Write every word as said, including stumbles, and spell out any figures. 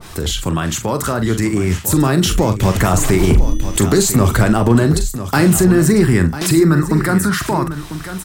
Von meinsportradio punkt de zu meinsportpodcast punkt de. Du bist noch kein Abonnent? Einzelne Serien, Themen und ganze Sport.